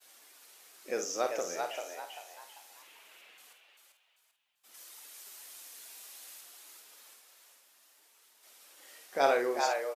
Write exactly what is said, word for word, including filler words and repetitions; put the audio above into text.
Exatamente. Exatamente. Cara, eu, Cara, eu